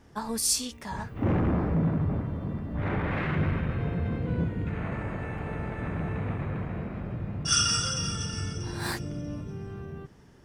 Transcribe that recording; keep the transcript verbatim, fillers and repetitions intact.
欲しいか？